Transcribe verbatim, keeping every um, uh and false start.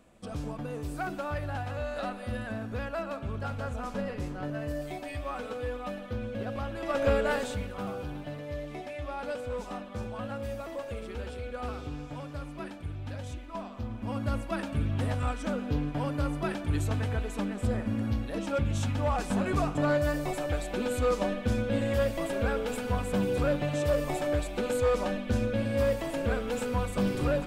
Les cent méca, les cent vingt-cinq, les jolis chinois, on y va. On s'abaisse doucement, on se lève doucement sans très léger. On s'abaisse doucement, on se lève doucement sans très